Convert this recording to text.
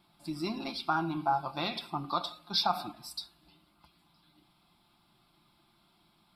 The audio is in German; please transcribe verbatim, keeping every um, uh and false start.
die sinnlich wahrnehmbare Welt von Gott geschaffen ist.